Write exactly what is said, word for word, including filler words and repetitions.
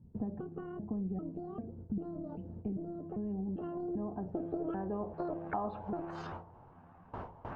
con Jack, el nieto de un rabino asesino Auschwitz.